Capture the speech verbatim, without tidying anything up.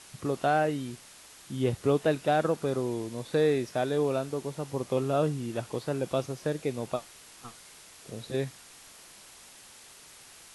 explotar y, y explota el carro, pero no sé, sale volando cosas por todos lados y las cosas le pasa a hacer que no pasa. Entonces,